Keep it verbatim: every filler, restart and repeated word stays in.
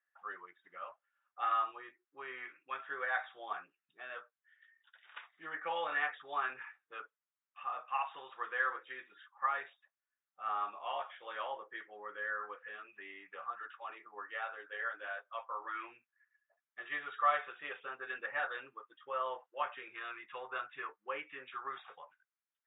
three weeks ago. Um, we we went through Acts one, and if you recall in Acts one, the apostles were there with Jesus Christ. Um, actually, all the people were there with him, the, the one hundred twenty who were gathered there in that upper room. And Jesus Christ, as he ascended into heaven with the twelve watching him, he told them to wait in Jerusalem